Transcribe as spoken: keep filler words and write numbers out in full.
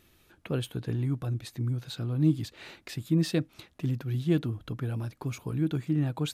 του Αριστοτελείου Πανεπιστημίου Θεσσαλονίκης. Ξεκίνησε τη λειτουργία του το πειραματικό σχολείο το χίλια εννιακόσια